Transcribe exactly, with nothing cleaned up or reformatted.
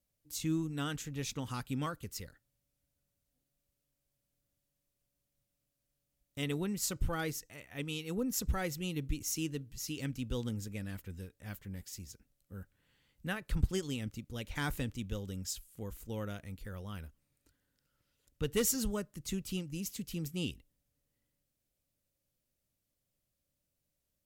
two non-traditional hockey markets here. And it wouldn't surprise I mean it wouldn't surprise me to be, see the see empty buildings again after the after next season, or not completely empty, like half empty buildings for Florida and Carolina. But this is what the two team these two teams need.